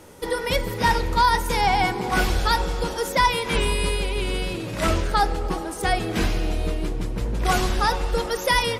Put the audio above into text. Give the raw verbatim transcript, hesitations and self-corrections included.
مثل القاسم والخط حسيني والخط حسيني والخط حسيني